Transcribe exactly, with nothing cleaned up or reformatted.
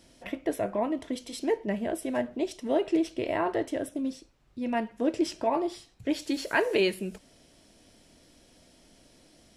kriegt das auch gar nicht richtig mit. Na, hier ist jemand nicht wirklich geerdet, hier ist nämlich jemand wirklich gar nicht richtig anwesend.